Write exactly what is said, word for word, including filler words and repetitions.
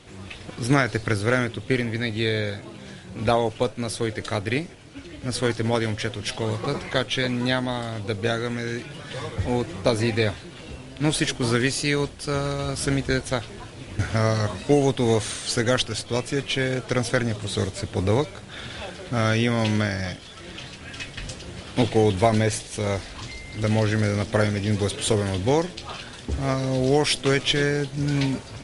Знаете, през времето Пирин винаги е давал път на своите кадри, на своите млади момчета от школата, така че няма да бягаме от тази идея. Но всичко зависи от а, самите деца. А, хубавото в сегашната ситуация е, че трансферният просрок е по-дълъг. А, имаме около два месеца да можем да направим един боеспособен отбор. А, лошото е, че